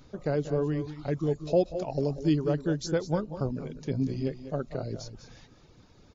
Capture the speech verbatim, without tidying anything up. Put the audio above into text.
archives where we hydro-pulped all of the records that weren't permanent in the archives.